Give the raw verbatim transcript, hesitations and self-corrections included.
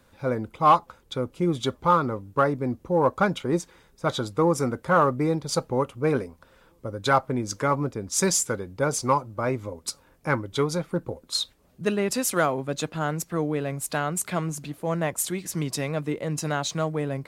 Helen Clark to accuse Japan of bribing poorer countries, such as those in the Caribbean, to support whaling. But the Japanese government insists that it does not buy votes. Emma Joseph reports. The latest row over Japan's pro-whaling stance comes before next week's meeting of the International Whaling